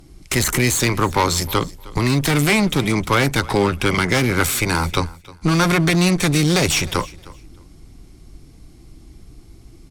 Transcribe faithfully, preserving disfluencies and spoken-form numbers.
che scrisse in proposito: un intervento di un poeta colto e magari raffinato non avrebbe niente di illecito